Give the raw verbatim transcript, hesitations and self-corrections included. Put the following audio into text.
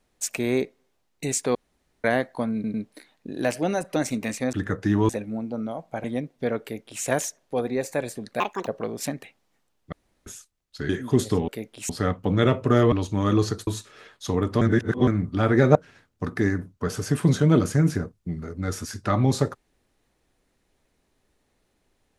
Es que esto ¿verdad? Con las buenas todas las intenciones Aplicativos. del mundo, ¿no? Para alguien, pero que quizás podría hasta resultar contraproducente. Sí, Y justo. que O quizás sea, poner a prueba los modelos exos, sobre todo en, en larga edad, porque pues así funciona la ciencia. Ne- Necesitamos